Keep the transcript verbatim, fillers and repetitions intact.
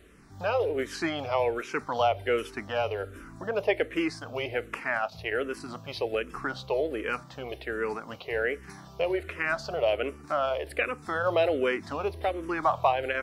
Now that we've seen how a reciprolap goes together, we're going to take a piece that we have cast here. This is a piece of lead crystal, the F two material that we carry, that we've cast in an oven. Uh, it's got a fair amount of weight to it. It's probably about five and a half